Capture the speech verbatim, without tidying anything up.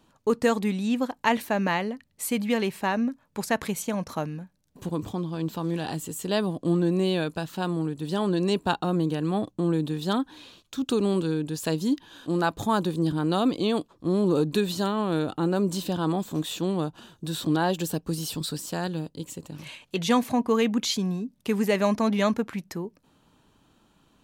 auteur du livre « Alpha Male, séduire les femmes pour s'apprécier entre hommes ». Pour reprendre une formule assez célèbre, on ne naît pas femme, on le devient, on ne naît pas homme également, on le devient. Tout au long de, de sa vie, on apprend à devenir un homme et on, on devient un homme différemment en fonction de son âge, de sa position sociale, et cetera. Et Gianfranco Rebbuccini, que vous avez entendu un peu plus tôt,